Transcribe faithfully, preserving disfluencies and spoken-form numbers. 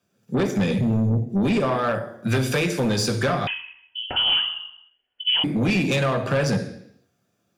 with me. Mm-hmm. We are the faithfulness of God. We, in our present